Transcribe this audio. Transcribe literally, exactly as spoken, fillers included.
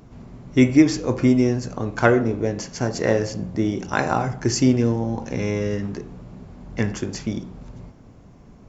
he gives opinions on current events such as the I R casino and entrance fee